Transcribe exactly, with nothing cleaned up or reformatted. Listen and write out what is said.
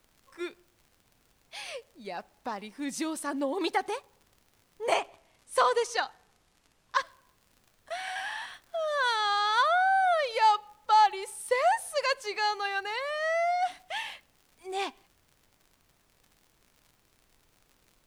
く、やっぱり藤尾さんのお見立てね、そうでしょ。ああ、やっぱりセンスが違うのよね。ね。